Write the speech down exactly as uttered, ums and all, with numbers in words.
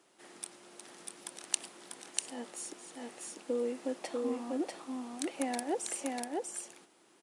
That's that's Louis Vuitton, Louis Vuitton Paris, Paris.